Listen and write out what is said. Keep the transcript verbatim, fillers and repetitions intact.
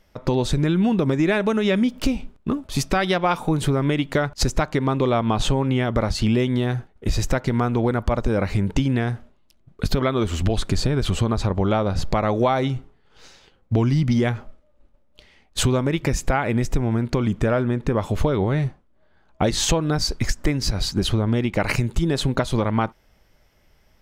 a todos en el mundo. Me dirán, bueno, ¿y a mí qué? ¿No? Si está allá abajo en Sudamérica, se está quemando la Amazonia brasileña, se está quemando buena parte de Argentina. Estoy hablando de sus bosques, ¿eh? De sus zonas arboladas. Paraguay, Bolivia. Sudamérica está en este momento literalmente bajo fuego, ¿eh? Hay zonas extensas de Sudamérica. Argentina es un caso dramático.